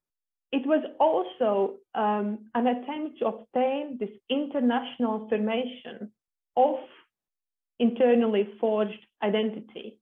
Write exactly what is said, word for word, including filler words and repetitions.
it was also um, an attempt to obtain this international affirmation of internally forged identity.